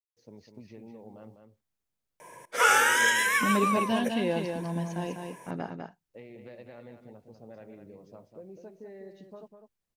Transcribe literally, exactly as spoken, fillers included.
mi sfugge il nome. Non mi ricordo anche io il suo nome, sai. Vabbè, vabbè. È, è veramente una cosa meravigliosa. Mi sa che ci farò